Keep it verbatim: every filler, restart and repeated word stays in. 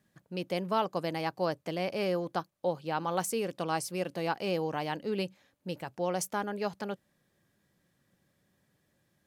Miten Valko-Venäjä koettelee E U:ta ohjaamalla siirtolaisvirtoja E U-rajan yli, mikä puolestaan on johtanut